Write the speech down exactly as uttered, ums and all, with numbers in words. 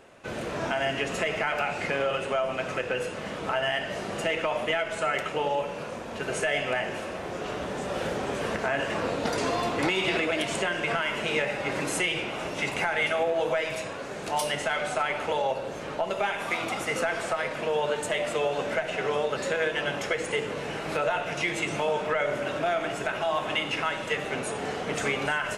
And then just take out that curl as well on the clippers, and then take off the outside claw to the same length. And immediately when you stand behind here, you can see she's carrying all the weight on this outside claw. On the back feet, it's this outside claw that takes all the pressure, all the turning and twisting, so that produces more growth. And at the moment, it's about half an inch height difference between that